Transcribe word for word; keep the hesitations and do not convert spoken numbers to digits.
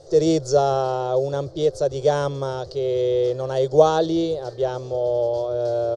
Caratterizza un'ampiezza di gamma che non ha eguali, abbiamo eh,